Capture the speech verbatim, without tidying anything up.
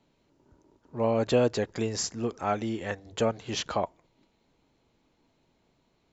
Roger Jenkins Lut Ali and John Hitchcock